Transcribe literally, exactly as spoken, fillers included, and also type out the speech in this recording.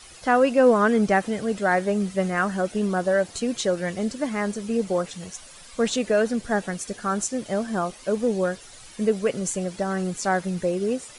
Towie go on indefinitely driving the now healthy mother of two children into the hands of the abortionist, where she goes in preference to constant ill health, overwork, and the witnessing of dying and starving babies?